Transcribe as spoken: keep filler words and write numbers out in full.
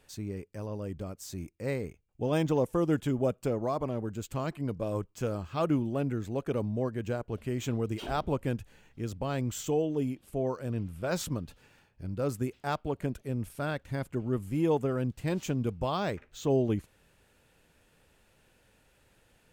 C A L L A dot C A. Well, Angela, further to what uh, Rob and I were just talking about, uh, how do lenders look at a mortgage application where the applicant is buying solely for an investment? And does the applicant, in fact, have to reveal their intention to buy solely